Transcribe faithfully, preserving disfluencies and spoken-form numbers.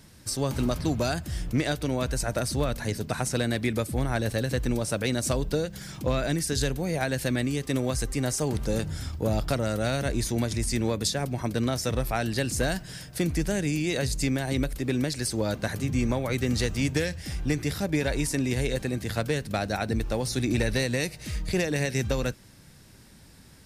الأصوات المطلوبة مئة وتسعة أصوات، حيث تحصل نبيل بافون على ثلاثة وسبعين صوت وأنيس الجربوعي على ثمانية وستين صوت. وقرر رئيس مجلس نواب الشعب محمد الناصر رفع الجلسة في انتظار اجتماع مكتب المجلس وتحديد موعد جديد لانتخاب رئيس لهيئة الانتخابات بعد عدم التوصل إلى ذلك خلال هذه الدورة.